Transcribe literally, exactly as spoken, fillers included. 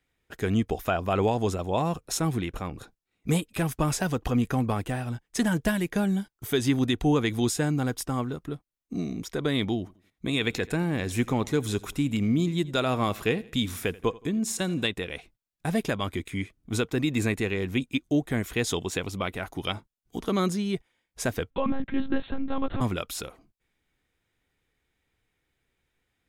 reconnu pour faire valoir vos avoirs sans vous les prendre. Mais quand vous pensez à votre premier compte bancaire, tu sais, dans le temps à l'école, là, vous faisiez vos dépôts avec vos scènes dans la petite enveloppe. Là. Hum, c'était bien beau. Mais avec le temps, ce vieux compte-là vous a coûté des milliers de dollars en frais, puis vous ne faites pas une scène d'intérêt. Avec la Banque Q, vous obtenez des intérêts élevés et aucun frais sur vos services bancaires courants. Autrement dit, ça fait pas mal plus de scènes dans votre enveloppe, ça.